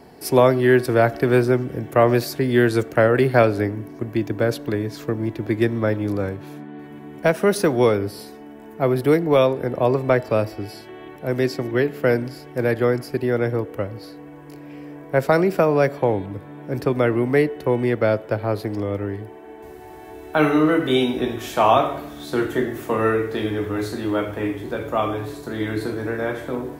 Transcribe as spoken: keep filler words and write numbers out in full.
Its long years of activism and promised three years of priority housing would be the best place for me to begin my new life. At first it was. I was doing well in all of my classes. I made some great friends and I joined City on a Hill Press. I finally felt like home until my roommate told me about the housing lottery. I remember being in shock, searching for the university webpage that promised three years of international